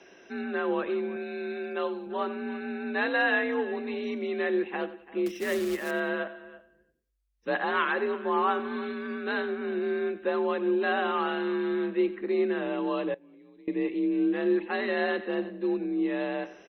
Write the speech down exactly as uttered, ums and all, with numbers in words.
وإن الظن لا يغني من الحق شيئا فأعرض عمن تولى عن ذكرنا ولم يرد إلا الحياة الدنيا